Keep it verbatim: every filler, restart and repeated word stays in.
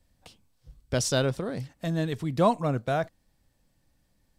Best out of three. And then if we don't run it back,